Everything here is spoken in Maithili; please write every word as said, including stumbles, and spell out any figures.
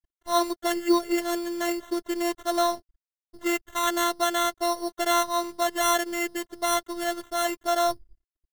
हम कहियो एहन नहीं सोचने छलहुँ जे खाना बना कऽ ओकरा हम बाजार में बेचबाक व्यवसाय करब।